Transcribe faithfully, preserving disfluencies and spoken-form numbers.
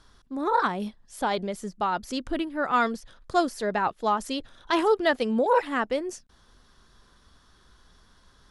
"My," sighed Missus Bobbsey, putting her arms closer about Flossie. "I hope nothing more happens."